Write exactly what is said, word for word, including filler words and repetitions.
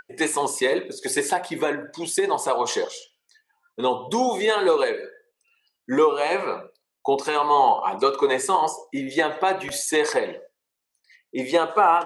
est essentiel parce que c'est ça qui va le pousser dans sa recherche. Maintenant, d'où vient le rêve? Le rêve, contrairement à d'autres connaissances, il ne vient pas du sechel. Il ne vient pas